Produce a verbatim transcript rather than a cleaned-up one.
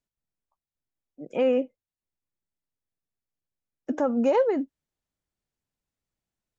ايه؟ طب جامد.